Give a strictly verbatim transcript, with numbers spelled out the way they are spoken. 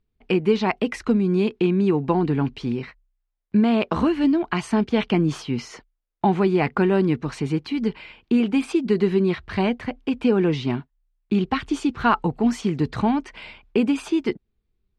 est déjà excommunié et mis au ban de l'Empire. Mais revenons à Saint Pierre Canisius. Envoyé à Cologne pour ses études, il décide de devenir prêtre et théologien. Il participera au Concile de Trente et décide